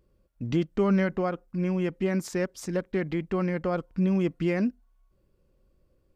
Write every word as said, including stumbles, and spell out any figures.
Ditto network new A P N shape. Select a Ditto network new A P N.